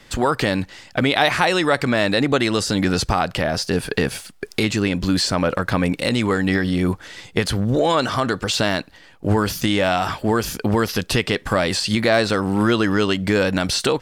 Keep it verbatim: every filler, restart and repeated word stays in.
It's working. I mean, I highly recommend anybody listening to this podcast, if if Ageley and Blue Summit are coming anywhere near you, it's one hundred percent worth the uh, worth worth the ticket price. You guys are really, really good, and I'm still